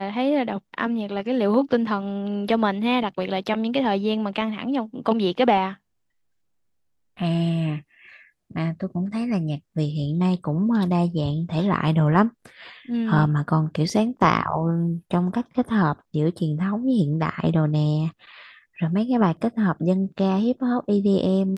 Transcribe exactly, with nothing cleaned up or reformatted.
thấy là đọc âm nhạc là cái liều hút tinh thần cho mình ha, đặc biệt là trong những cái thời gian mà căng thẳng trong công việc các bà. À, à tôi cũng thấy là nhạc Việt hiện nay cũng ờ, đa dạng thể loại đồ lắm. Ờ, Ừ. mà còn kiểu sáng tạo trong cách kết hợp giữa truyền thống với hiện đại đồ nè, rồi mấy cái bài kết hợp dân ca hip hop i đi em